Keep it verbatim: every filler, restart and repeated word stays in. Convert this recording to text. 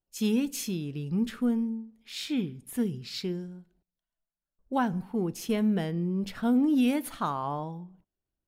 节起临春是最奢，万户千门成野草，